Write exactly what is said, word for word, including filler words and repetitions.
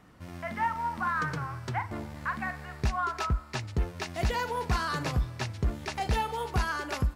Ejemubano, ejemubano.